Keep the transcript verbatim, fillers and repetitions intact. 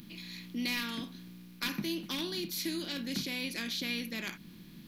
Now, I think only two of the shades are shades that are